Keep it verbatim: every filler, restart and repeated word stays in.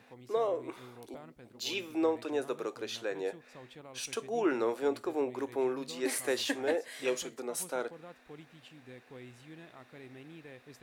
no, dziwną to nie jest dobre określenie. Szczególną, wyjątkową grupą ludzi jesteśmy, ja już jakby na start